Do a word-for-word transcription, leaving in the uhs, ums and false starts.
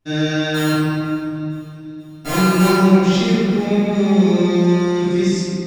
أم لهم شرك